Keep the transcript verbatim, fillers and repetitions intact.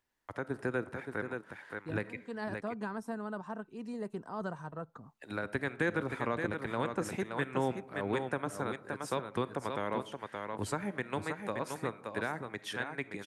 اعتقد تقدر تحترمها. يعني لكن ممكن اتوجع مثلا وانا بحرك ايدي، لكن اقدر احركها. لا تقدر تقدر تحركها، لكن لو انت صحيت من النوم او انت مثلا اتصبت وانت ما تعرفش، وصاحي من النوم انت اصلا دراعك متشنج،